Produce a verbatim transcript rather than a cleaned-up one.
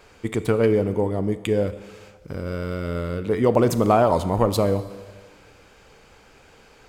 Mycket teorigenomgångar, mycket eh, jobbar lite med lärare som man själv säger.